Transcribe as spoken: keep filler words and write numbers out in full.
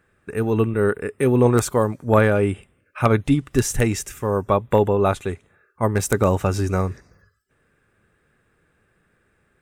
it will under it will underscore why I have a deep distaste for Bob, Bobo Lashley, or Mister Golf as he's known.